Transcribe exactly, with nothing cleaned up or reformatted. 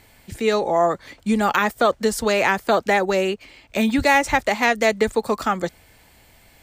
feel, or, you know, I felt this way, I felt that way. And you guys have to have that difficult conversation.